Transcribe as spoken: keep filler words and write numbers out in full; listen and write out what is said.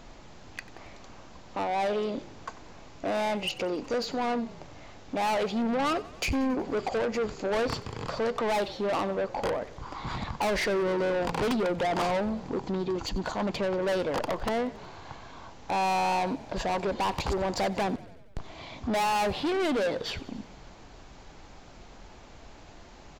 Alrighty, and just delete this one. Now if you want to record your voice, click right here on record. I'll show you a little video demo with me doing some commentary later, okay? Um, so I'll get back to you once I've done. Now here it is.